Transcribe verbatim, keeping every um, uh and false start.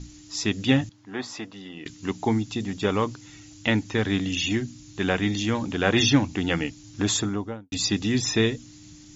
C'est bien le C D I, le comité de dialogue interreligieux de la religion de la région de Niamey. Le slogan du C D I, c'est